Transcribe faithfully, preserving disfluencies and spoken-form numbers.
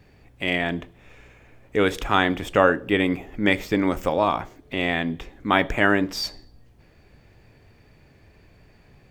and it was time to start getting mixed in with the law. And my parents